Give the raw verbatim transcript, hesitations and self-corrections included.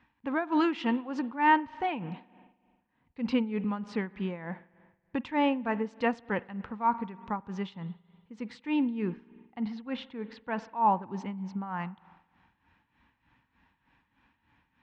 The Revolution was a grand thing, continued Monsieur Pierre, betraying by this desperate and provocative proposition his extreme youth and his wish to express all that was in his mind.